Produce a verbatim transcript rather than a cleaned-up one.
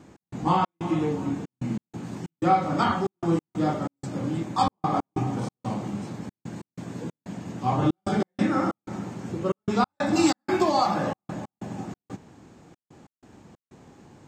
मालिकि यौमिद्दीन इय्याका नअबुदु व इय्याका नस्तईन अल्लाह आप अल्लाह से कहें ना तो परवरदिगार इतनी अहम दुआ है।